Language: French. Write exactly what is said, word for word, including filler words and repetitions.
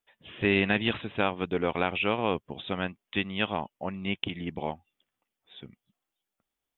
Ces navires se servent de leur largeur pour se maintenir en équilibre.